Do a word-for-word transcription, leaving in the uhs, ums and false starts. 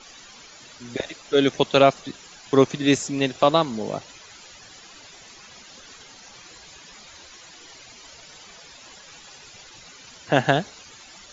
Garip böyle fotoğraf, profil resimleri falan mı var? Hı hı.